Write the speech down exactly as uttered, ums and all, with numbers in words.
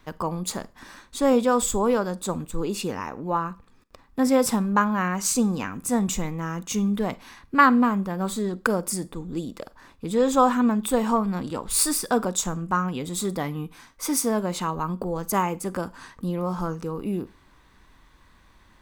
的工程，所以就所有的种族一起来挖。那些城邦啊、信仰、政权啊、军队，慢慢的都是各自独立的。也就是说，他们最后呢有四十二个城邦，也就是等于四十二个小王国，在这个尼罗河流域。